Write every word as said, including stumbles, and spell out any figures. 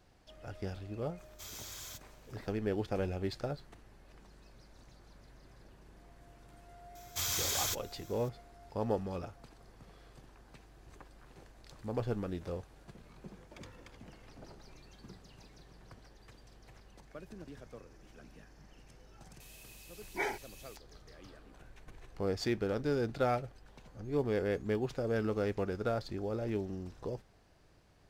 Aquí arriba. Es que a mí me gusta ver las vistas. Qué guapo, eh, chicos. Cómo mola. Vamos, hermanito. Parece una vieja torre de vigilancia. A ver si pensamos algo desde ahí arriba. Pues sí, pero antes de entrar, amigo, me, me gusta ver lo que hay por detrás. Igual hay un cofre.